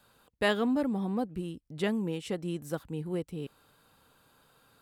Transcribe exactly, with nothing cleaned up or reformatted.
پیغمبر محمد بھی جنگ میں شدید زخمی ہوئے تھے۔